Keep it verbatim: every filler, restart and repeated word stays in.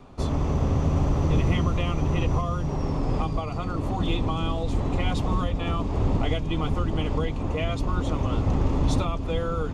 Hit a hammer down and hit it hard. I'm about one hundred forty-eight miles from Casper right now. I got to do my thirty minute break in Casper, so I'm going to stop there.